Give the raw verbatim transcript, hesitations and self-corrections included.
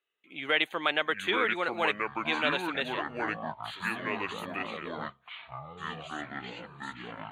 You ready for my number two, or do you want to, want to give another submission? Want to give another submission.